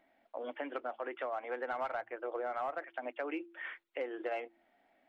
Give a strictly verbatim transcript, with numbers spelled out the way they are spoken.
un centro, mejor dicho, a nivel de Navarra, que es del gobierno de Navarra, que está en Echauri, el de la